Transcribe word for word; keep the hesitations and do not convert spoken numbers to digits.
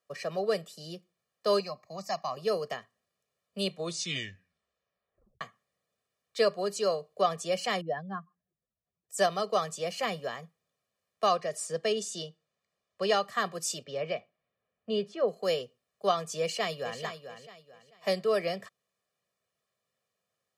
有什么问题都有菩萨保佑的。你不信？这不就广结善缘啊？怎么广结善缘？抱着慈悲心，不要看不起别人，你就会广结善缘了。很多人看